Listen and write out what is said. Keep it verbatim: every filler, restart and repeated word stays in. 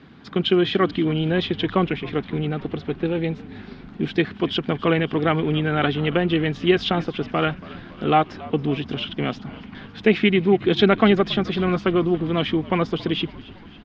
skończyły środki unijne, czy kończą się środki unijne na tą perspektywę, więc już tych potrzeb na kolejne programy unijne na razie nie będzie, więc jest szansa przez parę lat oddłużyć troszeczkę miasto. W tej chwili dług, czy na koniec dwa tysiące siedemnastego dług wynosił ponad sto czterdzieści